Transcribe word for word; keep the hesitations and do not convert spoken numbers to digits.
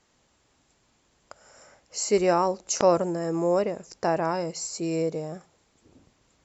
сериал черное море вторая серия